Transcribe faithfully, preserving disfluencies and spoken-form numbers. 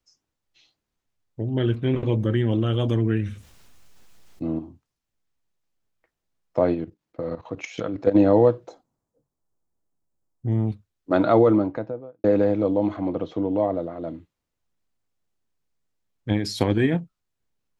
هما الاتنين غدارين والله، غدروا بيا. مم. طيب، آه، خد سؤال تاني اهوت. مم. من أول من كتب لا إله إلا الله محمد رسول الله على العلم؟ إيه، السعودية.